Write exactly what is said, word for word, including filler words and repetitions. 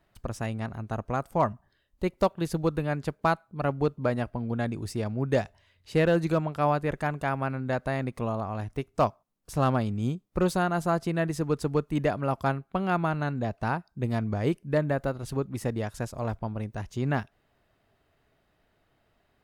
persaingan antar platform. TikTok disebut dengan cepat merebut banyak pengguna di usia muda. Sheryl juga mengkhawatirkan keamanan data yang dikelola oleh TikTok. Selama ini, perusahaan asal Cina disebut-sebut tidak melakukan pengamanan data dengan baik dan data tersebut bisa diakses oleh pemerintah Cina.